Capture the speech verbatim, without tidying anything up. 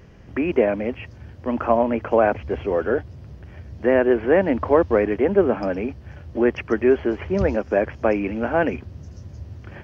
bee damage from colony collapse disorder that is then incorporated into the honey, which produces healing effects by eating the honey.